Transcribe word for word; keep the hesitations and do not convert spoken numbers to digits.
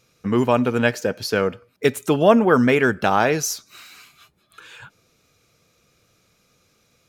Move on to the next episode. It's the one where Mater dies.